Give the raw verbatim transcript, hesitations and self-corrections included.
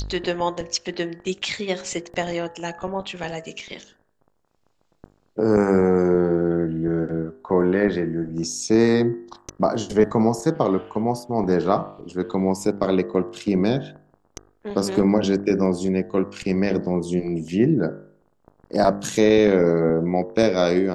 Je te demande un petit peu de me décrire cette période-là. Comment tu vas la décrire? Euh, le collège et le lycée. Bah, je vais commencer par le commencement déjà. Je vais commencer par l'école primaire. Parce que Mhm. moi, j'étais dans une école primaire dans une ville. Et après, euh, mon père a eu